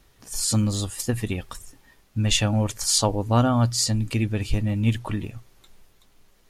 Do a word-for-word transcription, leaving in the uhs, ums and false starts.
Tessenzef Tefriqt, maca ur tessaweḍ ara ad tessenger iberkanen irkelli.